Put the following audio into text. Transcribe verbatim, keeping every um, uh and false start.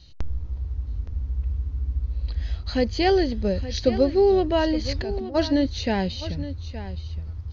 хотелось бы чтобы вы улыбались как можно чаще